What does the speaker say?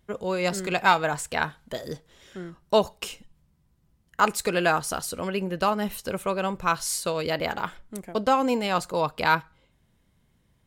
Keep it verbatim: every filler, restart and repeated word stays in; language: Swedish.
och jag skulle mm. överraska dig. Mm. Och allt skulle lösas och de ringde dagen efter och frågade om pass och jadjada. Okay. Och dagen innan jag ska åka